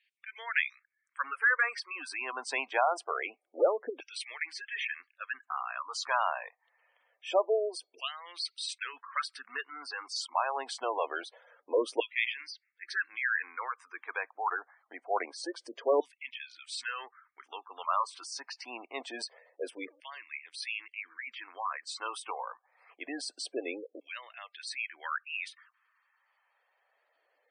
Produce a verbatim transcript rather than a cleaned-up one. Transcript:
Good morning. From the Fairbanks Museum in Saint Johnsbury, welcome to this morning's edition of An Eye on the Sky. Shovels, plows, snow-crusted mittens, and smiling snow lovers, most locations, except near and north of the Quebec border, reporting six to twelve inches of snow, with local amounts to sixteen inches, as we finally have seen a region-wide snowstorm. It is spinning well out to sea to our east,